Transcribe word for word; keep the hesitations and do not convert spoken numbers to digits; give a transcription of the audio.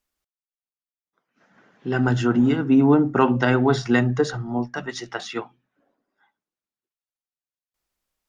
La majoria viuen prop d'aigües lentes amb molta vegetació.